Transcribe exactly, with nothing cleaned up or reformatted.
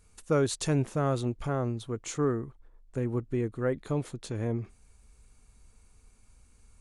If those ten thousand pounds were true, they would be a great comfort to him.